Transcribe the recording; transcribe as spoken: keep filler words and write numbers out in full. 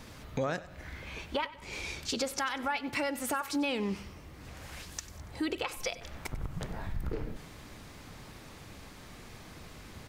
What? Yep, she just started writing poems this afternoon. Who'd have guessed it?